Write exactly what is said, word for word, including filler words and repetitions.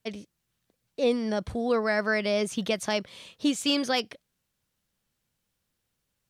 in the pool or wherever it is, he gets hype. He seems like